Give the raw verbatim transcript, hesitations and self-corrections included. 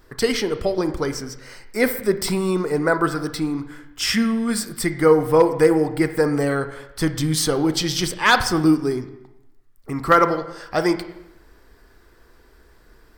rotation of polling places. If the team and members of the team choose to go vote, they will get them there to do so, which is just absolutely incredible. I think